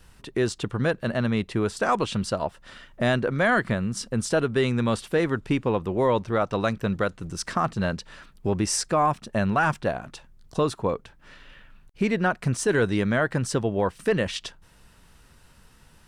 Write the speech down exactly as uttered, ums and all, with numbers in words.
is to permit an enemy to establish himself. And Americans, instead of being the most favored people of the world throughout the length and breadth of this continent, will be scoffed and laughed at." Close quote. He did not consider the American Civil War finished